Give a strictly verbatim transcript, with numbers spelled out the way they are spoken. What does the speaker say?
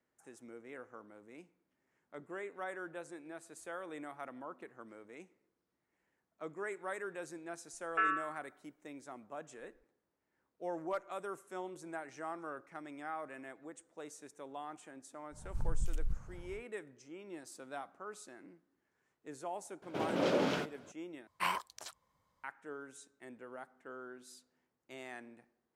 his movie or her movie. A great writer doesn't necessarily know how to market her movie. A great writer doesn't necessarily know how to keep things on budget, or what other films in that genre are coming out and at which places to launch and so on and so forth. So the creative genius of that person is also combined with the creative genius. Actors and directors and